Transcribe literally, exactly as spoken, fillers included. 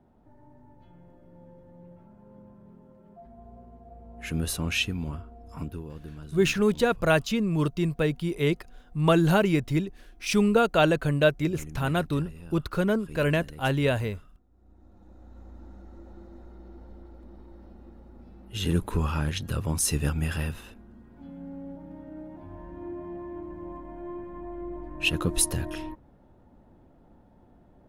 विष्णूच्या प्राचीन मूर्तींपैकी एक मल्हार येथील शुंगा कालखंडातील स्थानातून उत्खनन करण्यात आली आहे. J'ai le courage d'avancer vers mes rêves. Chaque obstacle